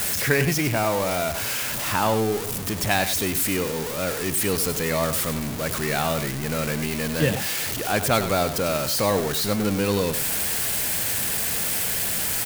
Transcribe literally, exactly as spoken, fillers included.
It's crazy how uh, how detached they feel, uh, it feels that they are from like reality, you know what I mean? And then yeah. I talk about uh, Star Wars, because I'm in the middle of